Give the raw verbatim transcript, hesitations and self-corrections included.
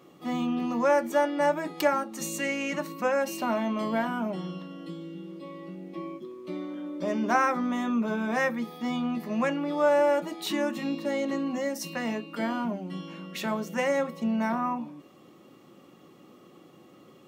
The words I never got to say the first time around. And I remember everything from when we were the children playing in this fairground. Wish I was there with you now.